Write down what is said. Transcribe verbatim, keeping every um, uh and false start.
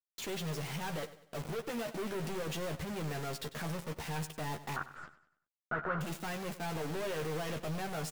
administration has a habit of whipping up legal D O J opinion memos to cover for past bad acts. Like when he finally found a lawyer to write up a memo